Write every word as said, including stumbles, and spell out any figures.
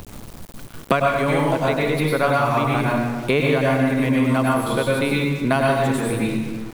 ਪਰ ਕਿਉਂ ਅਤੇ ਕਿਸ ਤਰ੍ਹਾਂ ਹਾਵੀ ਹਨ ਇਹ ਜਾਣਨ ਦੀ ਮੈਨੂੰ ਨਾ ਫੁਰਸਤ ਸੀ ਨਾ ਦਿਲਚਸਪੀ।